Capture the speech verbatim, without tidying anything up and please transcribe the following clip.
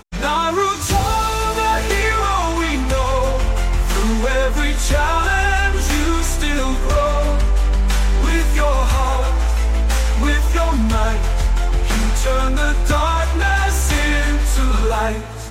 Naruto, the hero we know. Through every challenge you still grow. With your heart, with your might, you turn the darkness into light.